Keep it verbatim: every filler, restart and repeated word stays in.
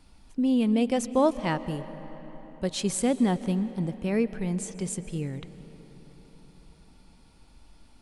me and make us both happy." But she said nothing, and the fairy prince disappeared.